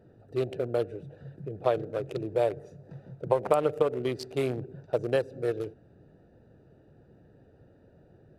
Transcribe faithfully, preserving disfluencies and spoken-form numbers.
The interim measures being piloted by Killybegs. The Buncrana Flood Relief Scheme has an estimated